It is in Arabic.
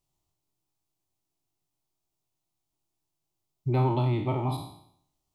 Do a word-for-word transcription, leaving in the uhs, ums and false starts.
لا والله بره مصر.